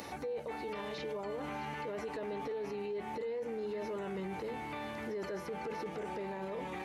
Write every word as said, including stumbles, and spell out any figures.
de Okinawa, Chihuahua, que básicamente los divide tres millas solamente, o sea, está súper súper pegado.